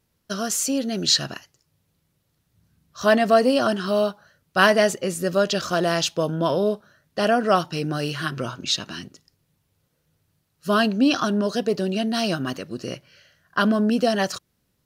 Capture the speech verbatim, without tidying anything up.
ها سیر نمی شود. خانواده آنها بعد از ازدواج خاله‌اش با مائو در آن راهپیمایی همراه می شوند. وانگ می آن موقع به دنیا نیامده بوده، اما می داند